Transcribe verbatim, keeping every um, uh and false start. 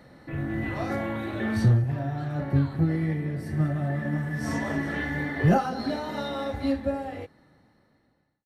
So happy Christmas. I love you, babe.